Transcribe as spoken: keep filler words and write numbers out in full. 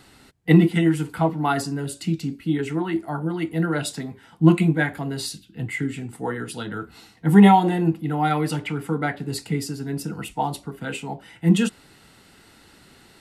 indicators of compromise in those T T P is really are really interesting looking back on this intrusion four years later. Every now and then, you know, I always like to refer back to this case as an incident response professional and just